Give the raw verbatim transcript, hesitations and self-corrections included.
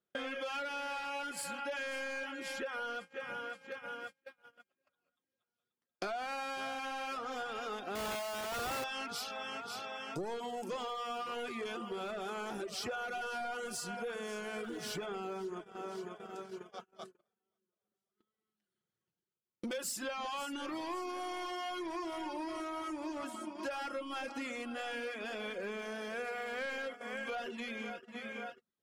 برستم شب اش قوقای محشر است شب مثل آن روز در مدینه ولی